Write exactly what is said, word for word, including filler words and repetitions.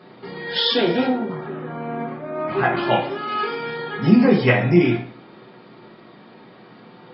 是因吗？太后，您的眼力